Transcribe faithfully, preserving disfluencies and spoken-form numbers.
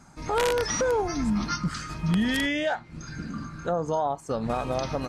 Awesome! Yeah! That was awesome. I don't know, I